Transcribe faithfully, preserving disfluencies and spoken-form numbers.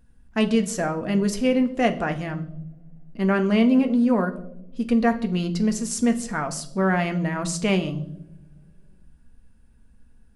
I did so, and was hid and fed by him. And on landing at New York, he conducted me to Missus Smith's house, where I am now staying.